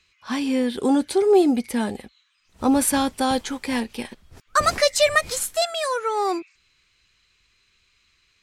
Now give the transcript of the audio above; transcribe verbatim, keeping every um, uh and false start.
Hayır, unutur muyum bir tanem? Ama saat daha çok erken. Ama kaçırmak istemiyorum.